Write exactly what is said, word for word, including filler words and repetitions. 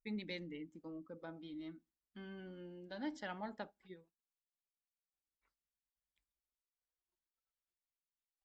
quindi pendenti comunque bambini. Mm, da noi c'era molta più.